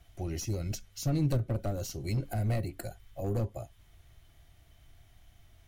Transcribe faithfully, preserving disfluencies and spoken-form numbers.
posicions són interpretades sovint a Amèrica, Europa.